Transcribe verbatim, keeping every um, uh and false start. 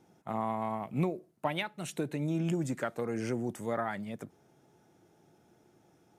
А, ну, понятно, что это не люди, которые живут в Иране. Это